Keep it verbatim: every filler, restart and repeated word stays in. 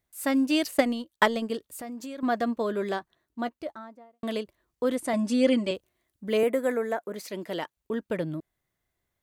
സഞ്ജീർ സനി അല്ലെങ്കിൽ സഞ്ജീർ മതം പോലുള്ള മറ്റ് ആചാരങ്ങളിൽ ഒരു സഞ്ജീറിന്റെ (ബ്ലേഡുകളുള്ള ഒരു ശൃംഖല) ഉൾപ്പെടുന്നു.